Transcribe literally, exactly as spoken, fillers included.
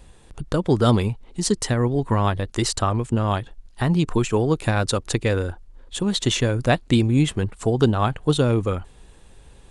But Double Dummy is a terrible grind at this time of night, and he pushed all the cards up together, so as to show that the amusement for the night was over.